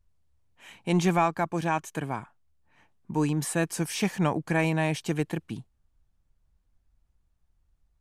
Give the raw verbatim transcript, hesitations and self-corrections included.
Jenže válka pořád trvá. Bojím se, co všechno Ukrajina ještě vytrpí.